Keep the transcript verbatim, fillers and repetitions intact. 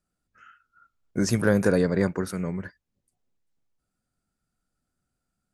Simplemente la llamarían por su nombre.